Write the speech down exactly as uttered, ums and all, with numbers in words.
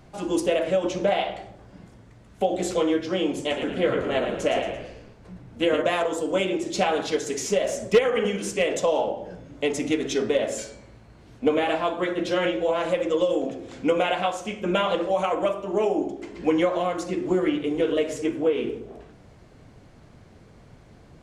Obstacles that have held you back. Focus on your dreams and prepare a plan of attack. There are battles awaiting to challenge your success, daring you to stand tall and to give it your best. No matter how great the journey or how heavy the load, no matter how steep the mountain or how rough the road, when your arms get weary and your legs give way,